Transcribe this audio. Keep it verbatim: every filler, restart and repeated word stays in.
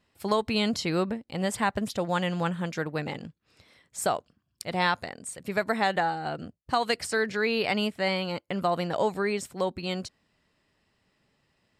fallopian tube, and this happens to one in one hundred women. So it happens. If you've ever had um, pelvic surgery, anything involving the ovaries, fallopian tube,